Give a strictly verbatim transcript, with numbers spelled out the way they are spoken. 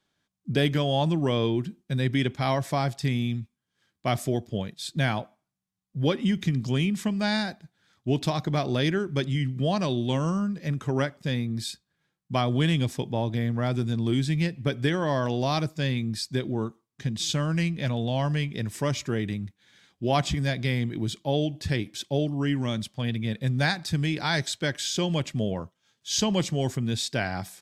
they go on the road and they beat a Power Five team by four points. Now, what you can glean from that, we'll talk about later, but you want to learn and correct things by winning a football game rather than losing it. But there are a lot of things that were concerning and alarming and frustrating watching that game. It was old tapes, old reruns playing again. And that, to me, I expect so much more, so much more from this staff